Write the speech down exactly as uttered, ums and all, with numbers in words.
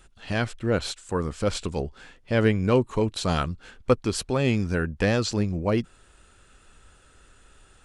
half-dressed for the festival, having no coats on, but displaying their dazzling white